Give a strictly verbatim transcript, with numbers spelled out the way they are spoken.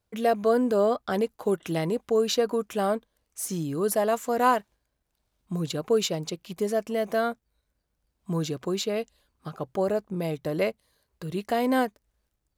वाडल्या बंद आनी खोटल्यांनी पयशे गुठलावन सी ई ओ जाला फरार. म्हज्या पयशांचें कितें जातलें आतां? म्हजे पयशे म्हाका परत मेळटले तरी काय नात?